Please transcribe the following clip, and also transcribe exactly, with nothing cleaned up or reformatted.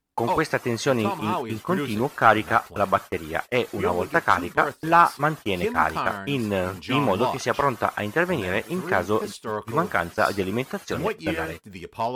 Con oh, questa tensione in, in, in continuo carica la batteria e una volta carica la mantiene carica in, in modo che sia pronta a intervenire in caso di mancanza di alimentazione della rete.